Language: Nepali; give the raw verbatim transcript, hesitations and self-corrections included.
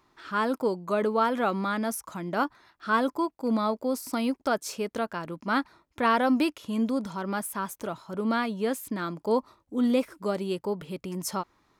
हालको गढवाल र मानसखण्ड हालको कुमाऊँको संयुक्त क्षेत्रका रूपमा प्रारम्भिक हिन्दु धर्मशास्त्रहरूमा यस नामको उल्लेख गरिएको भेटिन्छ।